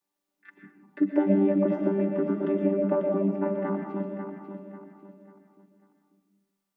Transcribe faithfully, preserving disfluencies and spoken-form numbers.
Tuttavia questo metodo presenta alcuni svantaggi.